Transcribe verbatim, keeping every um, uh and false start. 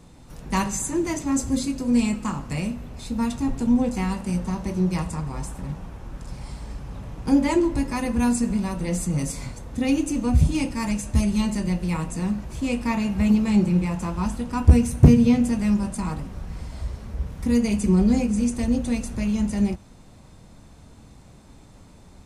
Dar sunteți la sfârșitul unei etape și vă așteaptă multe alte etape din viața voastră. Îndemnul pe care vreau să vi-l adresez: trăiți-vă fiecare experiență de viață, fiecare eveniment din viața voastră ca pe o experiență de învățare. Credeți-mă, nu există nicio experiență negativă.